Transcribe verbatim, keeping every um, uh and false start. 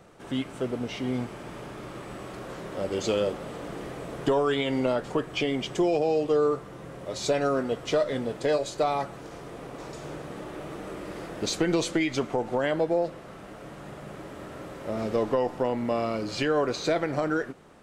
feet for the machine. Uh, there's a Dorian uh, quick change tool holder, a center in the ch in the tailstock. The spindle speeds are programmable. Uh, they'll go from uh, zero to seven hundred.